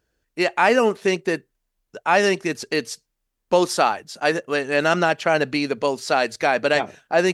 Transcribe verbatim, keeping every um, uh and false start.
Yeah, I don't think that. I think it's it's both sides. I and I'm not trying to be the both sides guy, but I, I think